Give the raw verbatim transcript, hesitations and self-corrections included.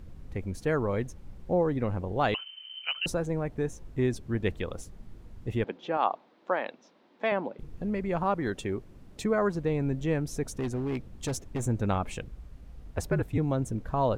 taking steroids, or you don't have a life, exercising like this is ridiculous. If you have a job, friends, family, and maybe a hobby or two, two hours a day in the gym, six days a week, just isn't an option. I spent a few months in college